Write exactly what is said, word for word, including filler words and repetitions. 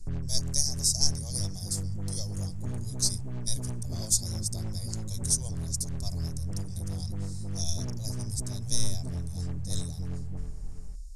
Me tehdään tässä ääniohjelmaa ja sun työuraan kuuluu yksi merkittävä osa, josta meistä kaikki suomalaiset parhaiten tunnetaan. Olet nimittäin V M:n ja Telian